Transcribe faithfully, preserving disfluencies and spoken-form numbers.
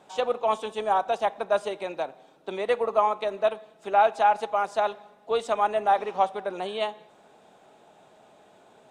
Shekhpur constituency में आता sector दस ए के अंदर, तो मेरे गुड़गांव के अंदर फिलहाल चार से पाँच साल कोई सामान्य नागरिक हॉस्पिटल नहीं है।